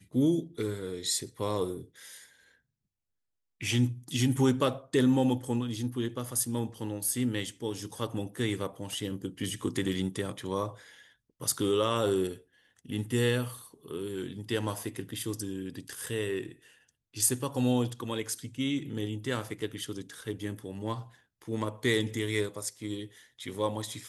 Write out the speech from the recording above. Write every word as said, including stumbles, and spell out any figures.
Du coup, euh, c'est pas, euh, je ne, je ne pourrais pas tellement me prononcer, je ne pourrais pas facilement me prononcer, mais je pense, je crois que mon cœur, il va pencher un peu plus du côté de l'Inter, tu vois. Parce que là, euh, l'Inter, euh, l'Inter m'a fait quelque chose de, de très, je sais pas comment comment l'expliquer, mais l'Inter a fait quelque chose de très bien pour moi, pour ma paix intérieure, parce que tu vois, moi je suis